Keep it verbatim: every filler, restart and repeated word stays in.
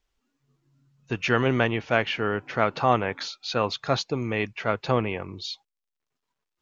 The German manufacturer Trautonix sells custom-made Trautoniums.